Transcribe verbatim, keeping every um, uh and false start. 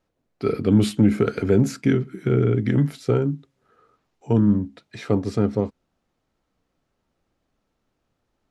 Da, da müssten wir für Events ge äh, geimpft sein. Und ich fand das einfach,